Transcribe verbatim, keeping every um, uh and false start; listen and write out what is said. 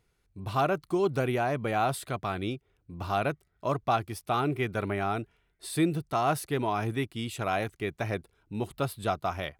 بھارت کو دریائے بیاس کا پانی بھارت اور پاکستان کے درمیان سندھ طاس کے معاہدے کی شرائط کے تحت مختص جاتا ہے۔